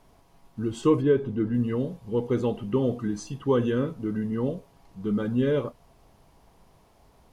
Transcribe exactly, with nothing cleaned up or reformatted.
Le Soviet de l'Union représente donc les citoyens de l'Union de manière